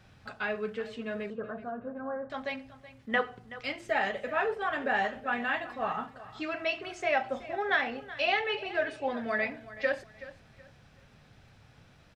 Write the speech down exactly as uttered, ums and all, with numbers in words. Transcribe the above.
I would just, you know, maybe get my phone taken away or something. Nope. Nope. Instead, if I was not in bed by nine o'clock, he would make me stay up the whole night and make me go to school in the morning. Just, just